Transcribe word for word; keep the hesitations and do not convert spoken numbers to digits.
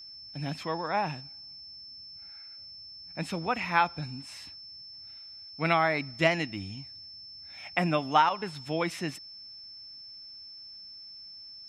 And that's where we're at. And so what happens when our identity and the loudest voices